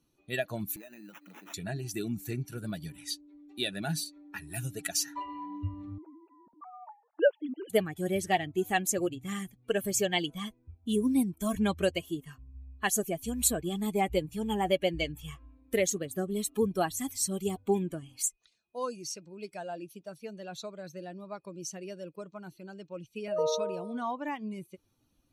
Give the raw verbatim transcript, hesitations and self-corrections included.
Era confiar en los profesionales de un centro de mayores. Y además, al lado de casa. Los centros de mayores garantizan seguridad, profesionalidad y un entorno protegido. Asociación Soriana de Atención a la Dependencia. doble u doble u doble u punto asad soria punto es. Hoy se publica la licitación de las obras de la nueva comisaría del Cuerpo Nacional de Policía de Soria, una obra necesaria.